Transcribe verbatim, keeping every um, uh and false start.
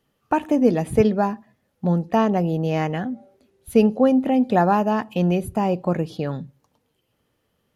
Parte de la selva montana guineana se encuentra enclavada en esta ecorregión.